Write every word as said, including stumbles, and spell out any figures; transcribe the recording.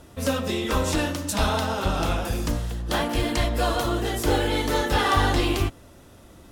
Of the ocean tide, like an echo that's heard in the valley.